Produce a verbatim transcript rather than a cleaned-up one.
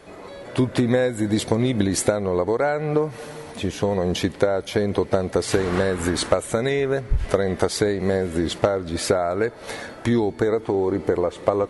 Tutti i mezzi disponibili stanno lavorando, ci sono in città centottantasei mezzi spazzaneve, trentasei mezzi spargisale, più operatori per la spallatura